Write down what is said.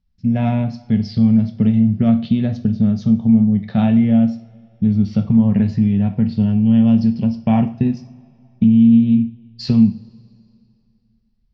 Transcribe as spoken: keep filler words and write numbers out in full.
Las personas, por ejemplo, aquí las personas son como muy cálidas, les gusta como recibir a personas nuevas de otras partes y son